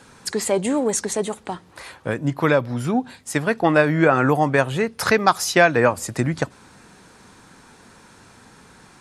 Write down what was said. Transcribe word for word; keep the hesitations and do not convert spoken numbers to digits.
Est-ce que ça dure ou est-ce que ça ne dure pas ? euh, Nicolas Bouzou, c'est vrai qu'on a eu un Laurent Berger très martial, d'ailleurs c'était lui qui